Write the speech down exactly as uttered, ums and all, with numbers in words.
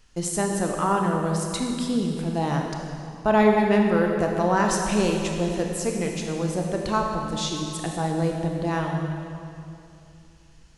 The sense of honor was too keen for that, but I remembered that the last page with its signature was at the top of the sheets as I laid them down.